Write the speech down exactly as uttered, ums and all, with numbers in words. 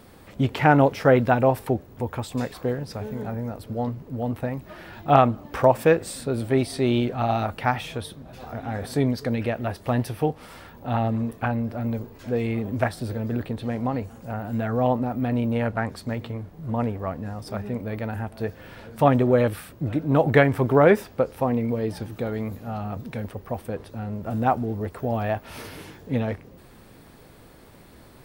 You cannot trade that off for, for customer experience. I think I think that's one one thing. Um, profits as V C uh, cash, as I assume it's going to get less plentiful, um, and and the, the investors are going to be looking to make money, uh, and there aren't that many neobanks making money right now. So I think they're going to have to find a way of not going for growth, but finding ways of going uh, going for profit, and and that will require, you know,